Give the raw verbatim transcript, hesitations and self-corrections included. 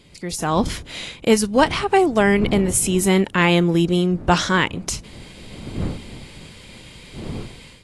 yourself is, what have I learned in the season I am leaving behind?